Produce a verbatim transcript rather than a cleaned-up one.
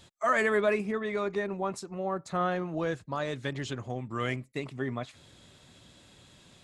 All right, everybody, here we go again once more time with my adventures in home brewing. Thank you very much